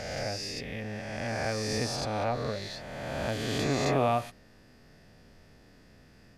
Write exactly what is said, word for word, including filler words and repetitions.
This operates.